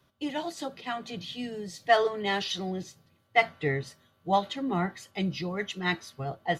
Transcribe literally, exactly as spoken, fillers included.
It also counted Hughes' fellow nationalist spectres Walter Marks and George Maxwell as